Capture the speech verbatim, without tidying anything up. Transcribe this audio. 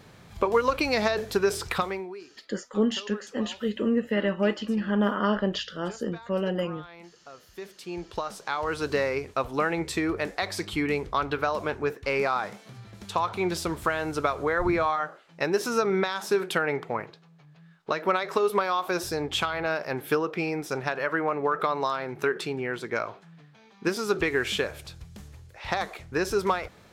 But we're looking ahead to this coming week. Das Grundstück entspricht ungefähr der heutigen Hannah-Arendt-Straße in voller Länge. fifteen plus hours a day of learning to and executing on development with A I, talking to some friends about where we are, and this is a massive turning point. Like when I closed my office in China and Philippines and had everyone work online thirteen years ago. This is a bigger shift. Heck, this is my